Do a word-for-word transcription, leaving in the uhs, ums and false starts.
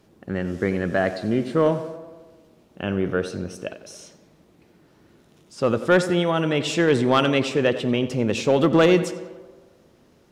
and then bringing it back to neutral and reversing the steps. So the first thing you want to make sure is you want to make sure that you maintain the shoulder blades